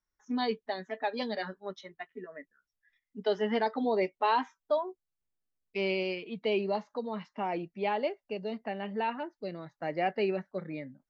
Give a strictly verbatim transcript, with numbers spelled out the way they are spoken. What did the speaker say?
máxima distancia que habían era como ochenta kilómetros. Entonces era como de Pasto, eh, y te ibas como hasta Ipiales, que es donde están las Lajas, bueno, hasta allá te ibas corriendo.